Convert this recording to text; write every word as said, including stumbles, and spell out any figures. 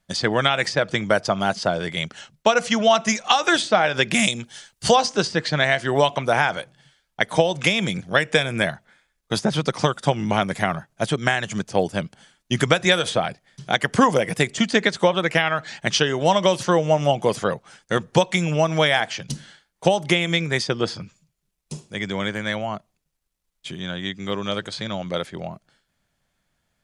and say we're not accepting bets on that side of the game. But if you want the other side of the game, plus the six and a half, you're welcome to have it. I called gaming right then and there because that's what the clerk told me behind the counter. That's what management told him. You can bet the other side. I could prove it. I could take two tickets, go up to the counter, and show you one will go through and one won't go through. They're booking one-way action. Called gaming. They said, listen, they can do anything they want. You know, you can go to another casino and bet if you want.